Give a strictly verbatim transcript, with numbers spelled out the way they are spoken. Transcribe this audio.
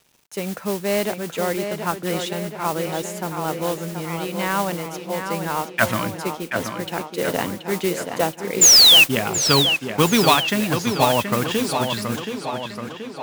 in COVID, a majority of the population probably has some level of immunity now, and it's holding up Definitely. to keep us protected and reduce death rates. Yeah, so we'll be watching as the fall approaches, which is